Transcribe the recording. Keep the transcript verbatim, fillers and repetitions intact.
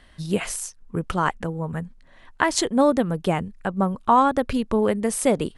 "Yes," replied the woman. "I should know them again among all the people in the city."